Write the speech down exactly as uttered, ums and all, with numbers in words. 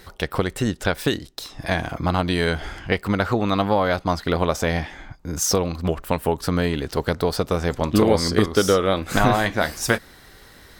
kollektivtrafik. Man hade ju, rekommendationerna var ju att man skulle hålla sig så långt bort från folk som möjligt och att då sätta sig på en trång buss. Lås ytterdörren. Ja, exakt.